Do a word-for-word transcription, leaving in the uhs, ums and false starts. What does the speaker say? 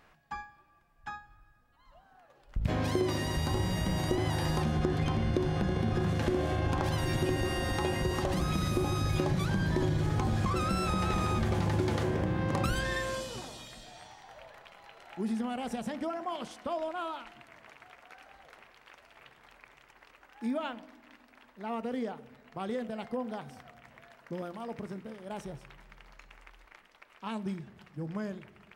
Muchísimas gracias. Thank you very much. Todo o nada. Iván, la batería. Valiente, las congas. Los demás los presenté. Gracias. Andy, Yomel.